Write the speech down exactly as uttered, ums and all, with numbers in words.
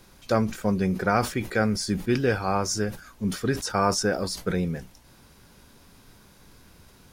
Stammt von den Grafikern Sibylle Haase und Fritz Haase aus Bremen.